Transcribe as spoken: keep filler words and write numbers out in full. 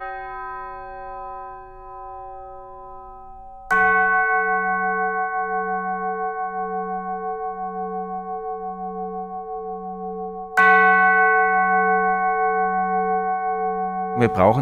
Wir brauchen